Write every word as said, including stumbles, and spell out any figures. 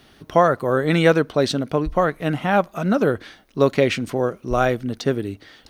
park or any other place in a public park and have another location for live nativity.